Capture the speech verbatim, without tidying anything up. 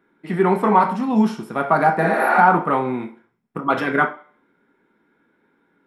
que virou um formato de luxo. Você vai pagar até caro para um, pra uma diagrama.